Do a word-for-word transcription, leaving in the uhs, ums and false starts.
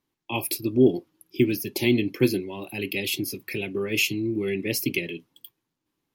After the war, he was detained in prison while allegations of collaboration were investigated.